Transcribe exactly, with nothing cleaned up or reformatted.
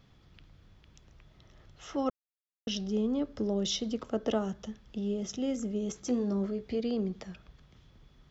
формула нахождения площади квадрата если известен новый периметр